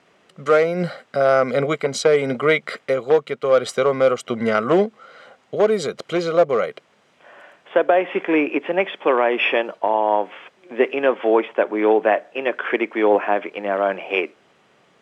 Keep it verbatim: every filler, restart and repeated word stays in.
brain, um, and we can say in Greek, εγώ και το αριστερό μέρος του μυαλού. What is it? Please elaborate. So basically, it's an exploration of the inner voice that we all, that inner critic we all have in our own head.